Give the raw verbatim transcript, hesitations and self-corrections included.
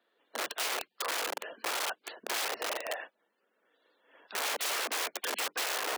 that I could not be there. I turned back to Japan